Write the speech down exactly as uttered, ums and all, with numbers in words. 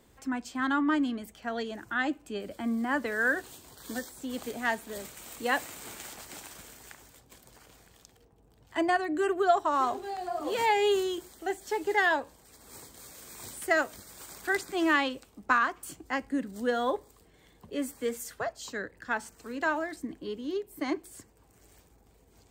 To my channel, my name is Kelly, and I did another, let's see if it has this, yep, another Goodwill haul. Goodwill. Yay, let's check it out. So first thing I bought at Goodwill is this sweatshirt. It cost three dollars and eighty-eight cents.